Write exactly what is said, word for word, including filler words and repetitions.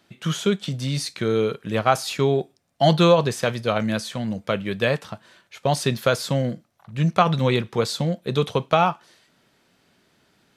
Tous ceux qui disent que les ratios en dehors des services de rémunération n'ont pas lieu d'être, je pense que c'est une façon d'une part de noyer le poisson et d'autre part